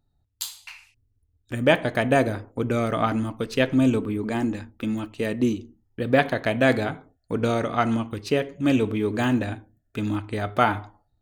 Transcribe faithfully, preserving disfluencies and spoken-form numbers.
Rebecca Kadaga odoro ot moko cek me lobo Uganda pi mwakki adi? Rebecca Kadaga odoro ot moko cek me lobo Uganda pi mwakki apar.